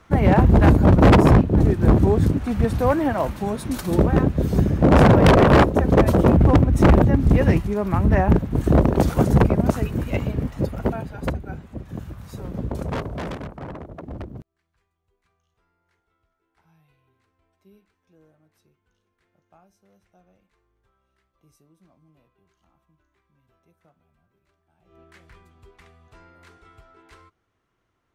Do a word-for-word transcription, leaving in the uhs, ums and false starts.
Ja, der kommer til at se i løbet af påsken. De bliver stående hen over påsken, håber jeg. Så jeg vil til at kigge på dem og tælle dem. Jeg ved ikke lige, hvor mange der er. Jeg tror også, der gemmer sig ind herhenne. Det tror jeg faktisk også, der gør. Så. Ej, det glæder jeg mig til. Og bare sidde og slappe af. Det ser ud som om hun er i biografen. Men det kommer jeg nok ikke. Nej, det gør jeg ikke.